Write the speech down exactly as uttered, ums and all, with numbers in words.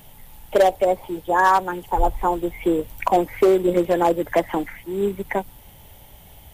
cresce já na instalação desse Conselho Regional de Educação Física.